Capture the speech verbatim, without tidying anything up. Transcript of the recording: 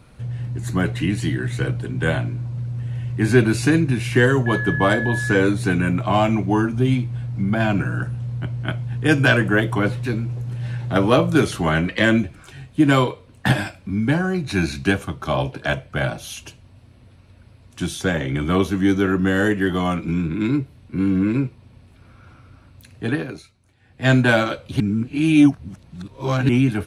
It's much easier said than done. Is it a sin to share what the Bible says in an unworthy manner? Isn't that a great question? I love this one. And, you know, marriage is difficult at best. Just saying. And those of you that are married, you're going, mm-hmm, mm-hmm. It is. And uh, you need to